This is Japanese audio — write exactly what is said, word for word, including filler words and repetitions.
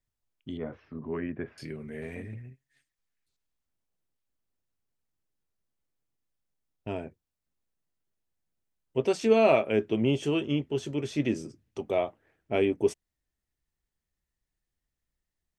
いや、すごいですよね。はい。私は、えっと、ミッションインポッシブルシリーズとか、ああいうこう